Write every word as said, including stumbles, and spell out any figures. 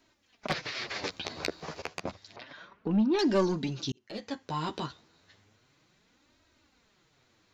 У меня, голубенький, это папа.